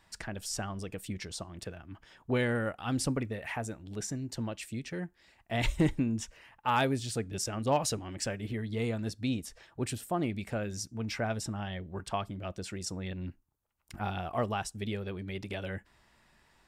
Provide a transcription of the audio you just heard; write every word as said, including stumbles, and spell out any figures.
kind of sounds like a Future song to them, where I'm somebody that hasn't listened to much Future, and I was just like, this sounds awesome. I'm excited to hear Ye on this beat, which was funny because when Travis and I were talking about this recently in uh, our last video that we made together,